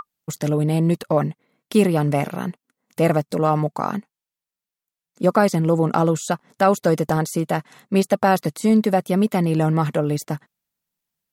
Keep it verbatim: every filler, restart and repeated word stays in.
keskusteluineen nyt on, kirjan verran. Tervetuloa mukaan. Jokaisen luvun alussa taustoitetaan sitä, mistä päästöt syntyvät ja mitä niille on mahdollista